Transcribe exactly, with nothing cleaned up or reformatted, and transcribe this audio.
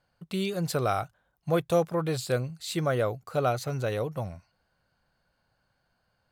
अमरावती ओनसोला मध्य प्रदेशजों सिमायाव खोला-सानजायाव दं।